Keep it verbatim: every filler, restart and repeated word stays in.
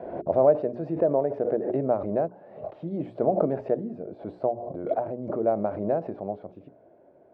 Enfin bref, il y a une société à Morlaix qui s'appelle Emarina qui justement commercialise ce sang de Arénicola marina, c'est son nom scientifique.